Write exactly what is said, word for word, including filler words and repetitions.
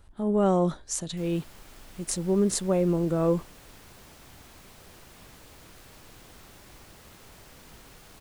"Oh well," said he, "it's a woman's way, Mungo."